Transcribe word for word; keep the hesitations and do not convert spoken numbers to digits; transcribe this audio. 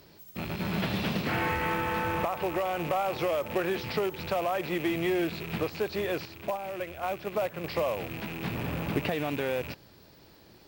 Battleground Basra, British troops tell I T V News the city is spiralling out of their control. We came under a